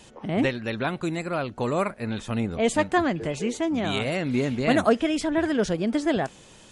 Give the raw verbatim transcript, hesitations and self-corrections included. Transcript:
¿Eh? Del, del blanco y negro al color en el sonido. Exactamente, sí, señor. Bien, bien, bien. Bueno, hoy queréis hablar de los oyentes de la